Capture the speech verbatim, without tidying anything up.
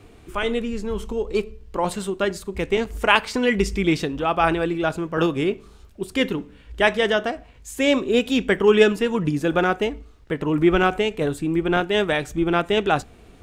finally इसने उसको, एक प्रोसेस होता है जिसको कहते हैं फ्रैक्शनल डिस्टिलेशन, जो आप आने वाली क्लास में पढ़ोगे, उसके थ्रू क्या किया जाता है, सेम एक ही पेट्रोलियम से वो डीजल बनाते हैं, पेट्रोल भी बनाते हैं, केरोसिन भी बनाते हैं, वैक्स भी बनाते हैं, प्लास्टिक